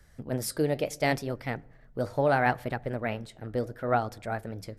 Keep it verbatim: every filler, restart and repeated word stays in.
When the schooner gets down to your camp, we'll haul our outfit up in the range and build a corral to drive them into.